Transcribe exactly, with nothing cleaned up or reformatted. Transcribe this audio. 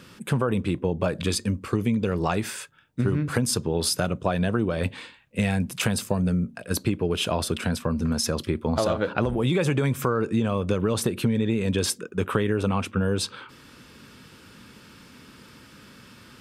converting people, but just improving their life through mm-hmm. principles that apply in every way and transform them as people, which also transforms them as salespeople. I so love it. I love what you guys are doing for, you know, the real estate community and just the creators and entrepreneurs.